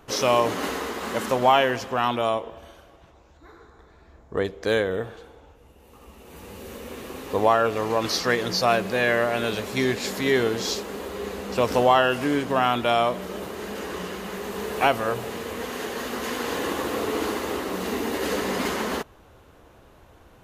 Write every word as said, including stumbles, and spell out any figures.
So if the wire's ground out right there, the wires are run straight inside there, and there's a huge fuse. So if the wire do ground out, ever,